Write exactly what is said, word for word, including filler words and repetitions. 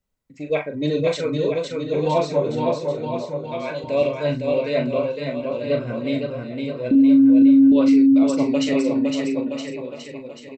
في واحد من البشر من البشر هو اصلا هو اصلا هو اصلا طبعا انت ولا فاهم المواضيع المواضيع المواضيع جابها منين جابها منين هو شيء اصلا بشري اصلا بشري بشري بشري